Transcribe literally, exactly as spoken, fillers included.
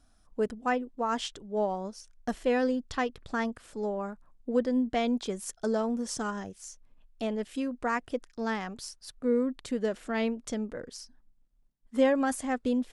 with whitewashed walls, a fairly tight plank floor, wooden benches along the sides, and a few bracket lamps screwed to the frame timbers. There must have been